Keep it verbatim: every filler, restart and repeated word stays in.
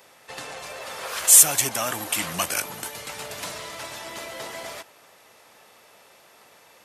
साझेदारों की मदद।